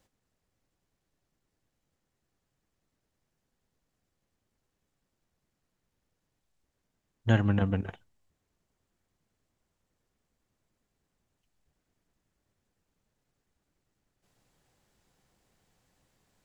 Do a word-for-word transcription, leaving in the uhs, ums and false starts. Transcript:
Benar, benar, benar.